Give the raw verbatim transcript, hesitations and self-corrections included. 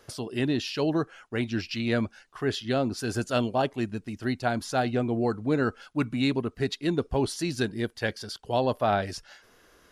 in his shoulder. Rangers G M Chris Young says it's unlikely that the three-time Cy Young Award winner would be able to pitch in the postseason if Texas qualifies.